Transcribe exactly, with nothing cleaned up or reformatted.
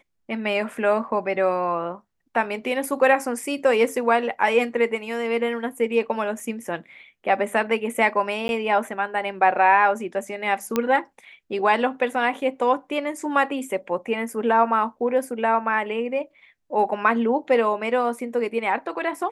Es medio flojo, pero también tiene su corazoncito y eso igual hay entretenido de ver en una serie como Los Simpson, que a pesar de que sea comedia o se mandan embarradas o situaciones absurdas, igual los personajes todos tienen sus matices, pues tienen sus lados más oscuros, sus lados más alegres o con más luz, pero Homero siento que tiene harto corazón.